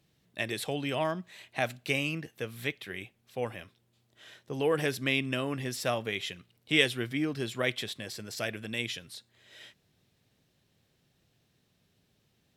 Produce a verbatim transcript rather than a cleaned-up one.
and his holy arm have gained the victory for him. The Lord has made known his salvation. He has revealed his righteousness in the sight of the nations.